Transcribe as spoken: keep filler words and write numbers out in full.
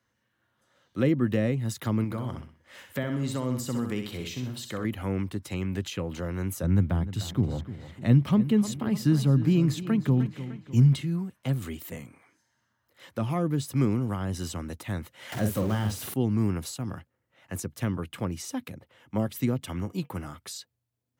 Labor Day has come and gone. Families on summer vacation have scurried home to tame the children and send them back to school. And pumpkin spices are being sprinkled into everything. The harvest moon rises on the tenth as the last full moon of summer, and September twenty-second marks the autumnal equinox.